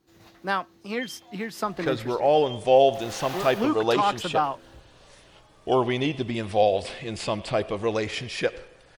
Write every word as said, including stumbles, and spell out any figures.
Now, here's here's something because we're all involved in some type Luke of relationship, talks about, or we need to be involved in some type of relationship.